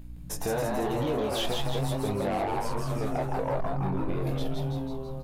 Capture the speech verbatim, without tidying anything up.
Der Regierungschef von Jahr zu den Abgeordneten gewählt.